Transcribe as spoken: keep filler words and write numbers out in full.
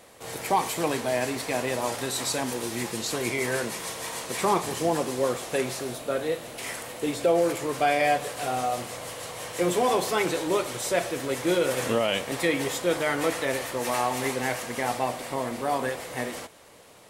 The trunk's really bad. He's got it all disassembled, as you can see here. And the trunk was one of the worst pieces, but it these doors were bad. Um, it was one of those things that looked deceptively good, right, until you stood there and looked at it for a while. And even after the guy bought the car and brought it, had it